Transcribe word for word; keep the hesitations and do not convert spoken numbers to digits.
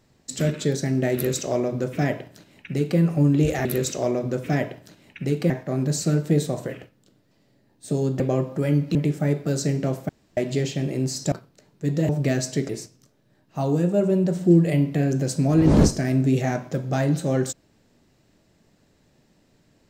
structures and digest all of the fat. They can only digest all of the fat. They can act on the surface of it. So about twenty to twenty-five percent of digestion in stomach with the gastric acid. However, when the food enters the small intestine, we have the bile salts.